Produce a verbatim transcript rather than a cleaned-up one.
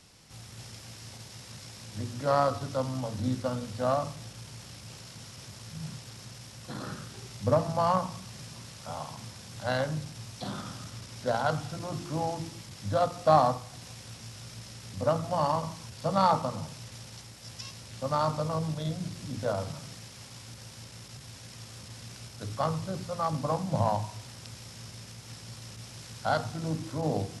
जिज्ञासितम अधीतं च Brahma uh, and the absolute truth, Jat Tat, Brahma Sanatana. Sanatana means eternal. The conception of Brahma, absolute truth,